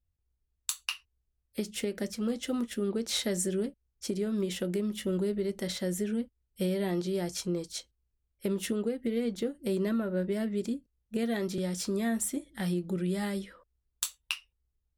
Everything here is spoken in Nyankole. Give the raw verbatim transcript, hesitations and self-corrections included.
Ekicweka kimwe ky'omucungwa ekishazirwe kiri omu maisho g'emicungwa ebiri etashazirwe ey'erangi ya kinekye. Emicungwa ebiri egyo eine amababi abiri g'erangi ya kinyaansi ahaiguru yaayo.